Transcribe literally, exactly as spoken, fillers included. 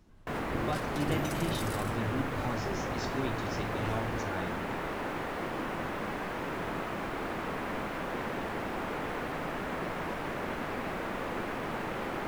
But identification of the root causes is going to take a long time.